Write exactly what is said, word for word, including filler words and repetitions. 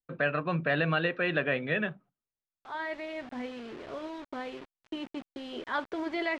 तो petrol pump पहले माले पे ही लगाएंगे ना। अरे भाई, ओ भाई, छी छी छी, अब तो मुझे लग